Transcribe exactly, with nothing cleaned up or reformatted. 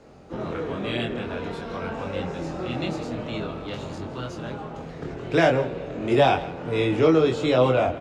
correspondientes, las luces correspondientes, en ese sentido, y allí se puede hacer algo. Claro, mirá, eh, yo lo decía ahora.